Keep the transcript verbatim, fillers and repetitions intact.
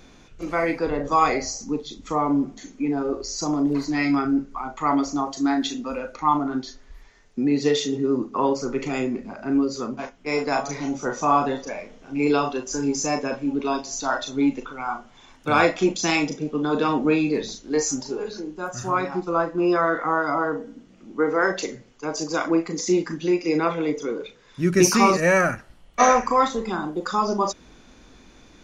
Very good advice, which from, you know, someone whose name I'm, I promise not to mention, but a prominent musician who also became a Muslim. I gave that to him for Father's Day, and he loved it. So he said that he would like to start to read the Quran. But I keep saying to people, no, don't read it, listen to it. That's why people like me are, are, are reverting. That's exactly, we can see completely and utterly through it. You can because, see, yeah. Oh, of course we can, because of what's